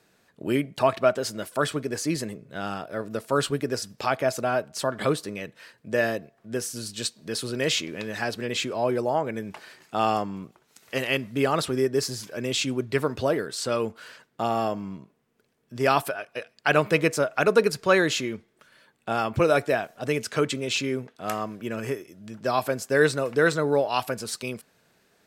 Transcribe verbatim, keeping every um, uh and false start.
We talked about this in the first week of the season, uh, or the first week of this podcast that I started hosting it, that this is just, this was an issue, and it has been an issue all year long. And, and, um, and, and be honest with you, this is an issue with different players. So, um, the off, I don't think it's a, I don't think it's a player issue. Um, put it like that. I think it's a coaching issue. Um, you know, the offense, there is no, there is no real offensive scheme.